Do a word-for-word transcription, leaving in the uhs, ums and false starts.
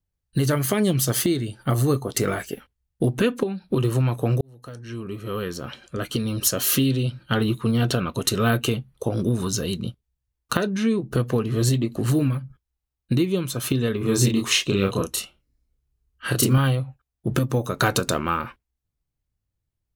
Nitamfanya msafiri avue koti lake. Upepo ulivuma kwa nguvu kadri ulivyoweza, lakini msafiri alijikunyata na koti lake kwa nguvu zaidi. Kadri upepo ulivyozidi kuvuma, ndivyo msafiri alivyozidi kushikilia koti. Hatimaye upepo ukakata tamaa.